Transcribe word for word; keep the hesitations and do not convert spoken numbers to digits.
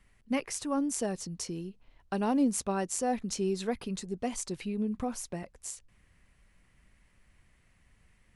Next to uncertainty, an uninspired certainty is wrecking to the best of human prospects.